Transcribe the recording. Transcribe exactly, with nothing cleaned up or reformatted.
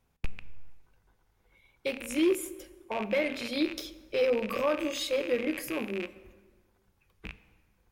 Existe en Belgique et au Grand-Duché de Luxembourg.